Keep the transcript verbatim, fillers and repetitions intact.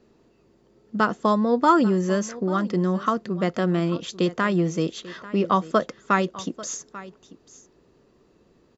but for mobile users who want to know how to better manage data usage we offered five tips